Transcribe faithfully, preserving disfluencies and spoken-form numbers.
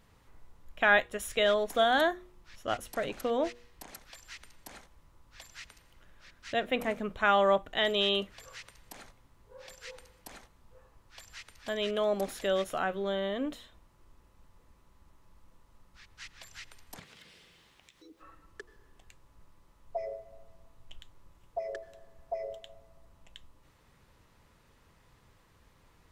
character skills there. So that's pretty cool. Don't think I can power up any any normal skills that I've learned.